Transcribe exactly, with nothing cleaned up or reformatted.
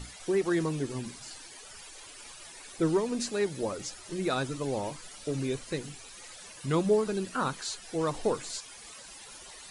Slavery among the Romans. The Roman slave was, in the eyes of the law, only a thing, no more than an ox or a horse.